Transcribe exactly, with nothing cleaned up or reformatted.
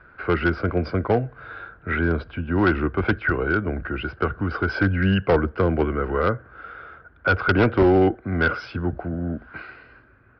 Enfin, j'ai cinquante-cinq ans, j'ai un studio et je peux facturer, donc j'espère que vous serez séduits par le timbre de ma voix. À très bientôt, merci beaucoup.